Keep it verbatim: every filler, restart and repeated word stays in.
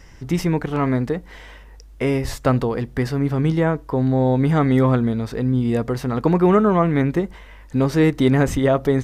Muchísimo que realmente es tanto el peso de mi familia como mis amigos, al menos en mi vida personal. Como que uno normalmente no se detiene así a pensar